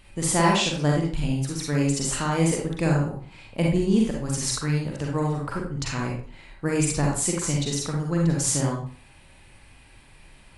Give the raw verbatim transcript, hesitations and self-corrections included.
The sash of leaded panes was raised as high as it would go, and beneath it was a screen of the roller curtain type, raised about six inches from the windowsill.